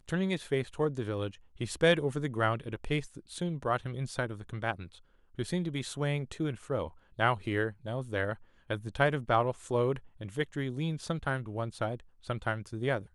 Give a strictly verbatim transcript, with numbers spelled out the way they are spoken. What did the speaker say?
Turning his face toward the village, he sped over the ground at a pace that soon brought him in sight of the combatants, who seemed to be swaying to and fro, now here, now there, as the tide of battle flowed and victory leaned sometimes to one side, sometimes to the other.